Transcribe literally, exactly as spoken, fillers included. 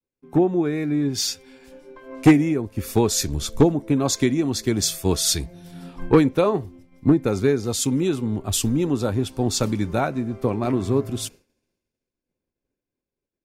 como eles queriam que fôssemos, como que nós queríamos que eles fossem. Ou então, muitas vezes, assumimos, assumimos a responsabilidade de tornar os outros